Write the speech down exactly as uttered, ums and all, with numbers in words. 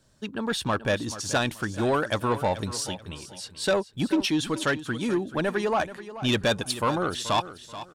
Sleep Number Smart Bed is designed for your ever-evolving sleep needs, so you can choose what's right for you whenever you like. Need a bed that's firmer or soft?